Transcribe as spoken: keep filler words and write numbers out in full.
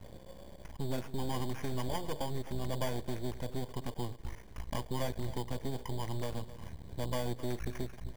Здесь мы можем еще и на мост дополнительно добавить, и здесь котлетку такую аккуратненькую котлетку можем даже добавить ее чуть-чуть